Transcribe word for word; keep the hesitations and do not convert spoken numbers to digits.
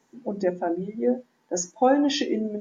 und der Familie das polnische Innenministerium